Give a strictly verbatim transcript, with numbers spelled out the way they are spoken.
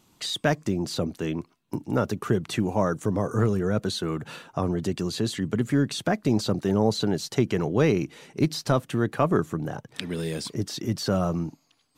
expecting something, not to crib too hard from our earlier episode on Ridiculous History, but if you're expecting something, all of a sudden it's taken away, it's tough to recover from that. It really is. It's, it's, um,